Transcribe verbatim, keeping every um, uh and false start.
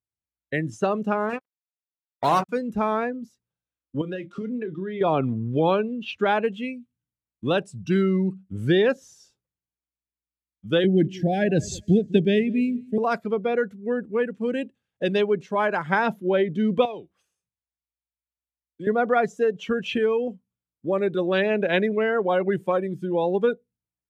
And sometimes, oftentimes, when they couldn't agree on one strategy, let's do this, they would try to split the baby, for lack of a better word, way to put it, and they would try to halfway do both. You remember I said Churchill wanted to land anywhere? Why are we fighting through all of it?